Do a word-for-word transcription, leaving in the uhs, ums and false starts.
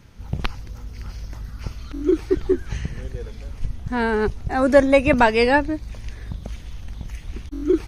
हाँ उधर लेके भागेगा फिर।